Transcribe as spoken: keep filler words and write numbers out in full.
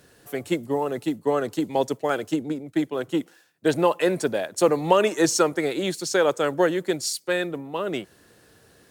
and keep growing and keep growing and keep multiplying and keep meeting people and keep, there's no end to that. So the money is something, and Eve used to say all the time, bro, you can spend money.